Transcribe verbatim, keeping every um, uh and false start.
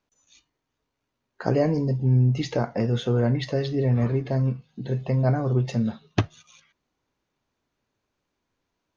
Kalean independentista edo soberanista ez diren herritarrengana hurbiltzen da.